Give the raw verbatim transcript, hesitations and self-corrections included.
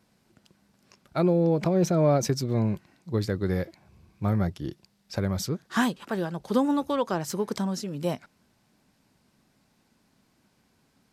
あの玉井さんは節分ご自宅で豆まきされます？はい、やっぱりあの子供の頃からすごく楽しみで